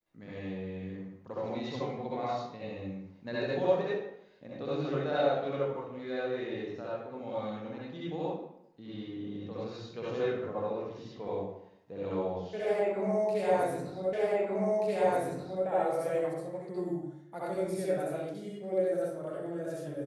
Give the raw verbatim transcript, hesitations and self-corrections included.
me profundizo un poco más en, en el deporte. Entonces ahorita tuve la oportunidad de estar como en un equipo y entonces yo soy el preparador físico de los... ¿Cómo que haces? ¿Cómo que haces? O sea, digamos como que tú acondicionas al equipo, les das como recomendaciones